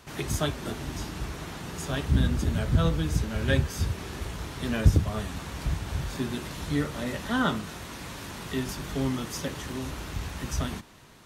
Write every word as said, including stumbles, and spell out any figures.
excitement. Excitement in our pelvis, in our legs, in our spine. So that here I am is a form of sexual excitement.